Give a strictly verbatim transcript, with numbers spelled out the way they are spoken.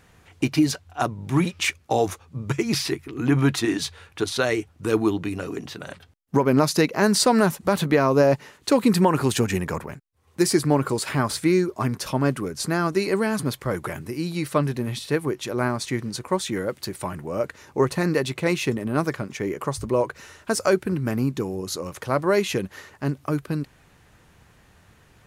It is a breach of basic liberties to say there will be no internet. Robin Lustig and Somnath Bhattabyal there, talking to Monocle's Georgina Godwin. This is Monocle's House View. I'm Tom Edwards. Now, the Erasmus programme, the E U-funded initiative which allows students across Europe to find work or attend education in another country across the bloc, has opened many doors of collaboration and opened